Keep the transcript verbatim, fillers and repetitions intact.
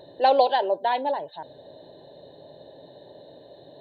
แล้วลดอะลดได้เมื่อไหร่คะ